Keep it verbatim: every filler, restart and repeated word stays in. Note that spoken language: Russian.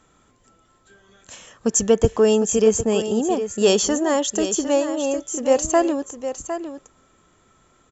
у тебя такое интересное имя я еще знаю что у тебя имеет сбер салют